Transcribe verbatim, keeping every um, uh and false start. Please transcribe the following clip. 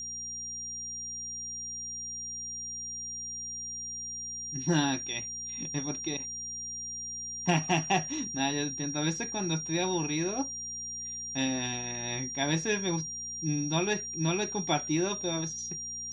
Ah, ok. Es porque... Nada, yo entiendo. A veces cuando estoy aburrido, eh, que a veces me gust- no lo he, no lo he compartido, pero a veces